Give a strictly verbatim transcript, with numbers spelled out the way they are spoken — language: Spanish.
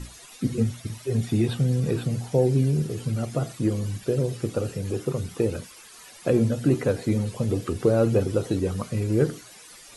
Y en, en sí es un, es un hobby, es una pasión, pero que trasciende fronteras. Hay una aplicación, cuando tú puedas verla, se llama Ever,